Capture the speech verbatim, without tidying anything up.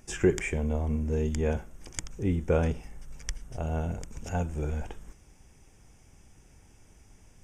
description on the uh, eBay uh, advert.